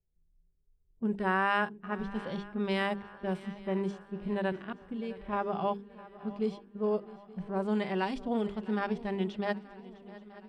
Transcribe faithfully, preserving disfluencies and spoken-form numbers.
Und da habe ich das echt gemerkt, dass ich, wenn ich die Kinder dann abgelegt habe, auch wirklich so, das war so eine Erleichterung und trotzdem habe ich dann den Schmerz